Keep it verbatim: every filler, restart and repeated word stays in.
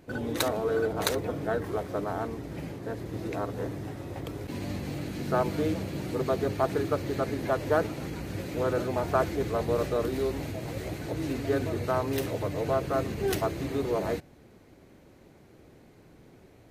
diminta oleh W H O terkait pelaksanaan tes P C R ya. Di samping berbagai fasilitas kita tingkatkan, mulai dari rumah sakit, laboratorium, oksigen, vitamin, obat-obatan, tempat tidur, ruang I C U.